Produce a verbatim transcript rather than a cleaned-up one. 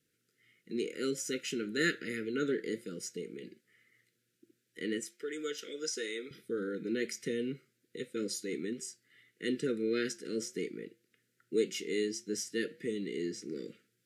In the else section of that, I have another if-else statement. And it's pretty much all the same for the next ten if-else statements until the last else statement, which is the step pin is low.